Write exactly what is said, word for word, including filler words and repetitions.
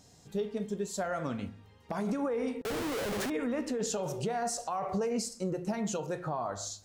to take him to the ceremony. By the way, only a few liters of gas are placed in the tanks of the cars.